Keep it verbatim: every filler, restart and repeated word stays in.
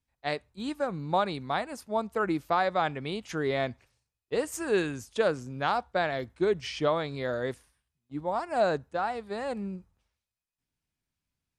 at even money, minus one thirty-five on Dimitri. And this has just not been a good showing here. If you want to dive in,